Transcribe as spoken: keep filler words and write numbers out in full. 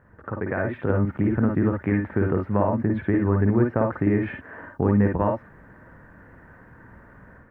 kann begeistern. Und das Gleiche natürlich gilt für das Wahnsinnsspiel, das in den U S A war, wo in Nebraska